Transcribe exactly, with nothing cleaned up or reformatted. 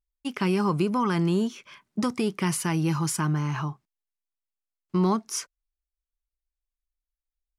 týka jeho vyvolených, dotýka sa jeho samého. Moc